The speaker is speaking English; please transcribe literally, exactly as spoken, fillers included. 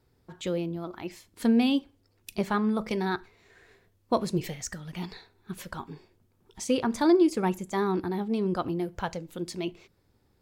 joy in your life. For me, if I'm looking at, what was my first goal again? I've forgotten. See, I'm telling you to write it down and I haven't even got my notepad in front of me.